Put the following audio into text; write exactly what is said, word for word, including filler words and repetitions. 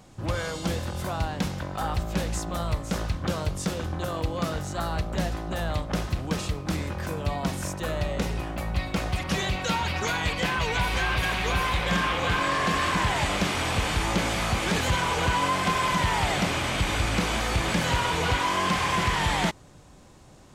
Where with pride I fake smiles, none to know was our death knell, wishing we could all stay. To get the grain now, up on the ground now, way! There's no way! No way!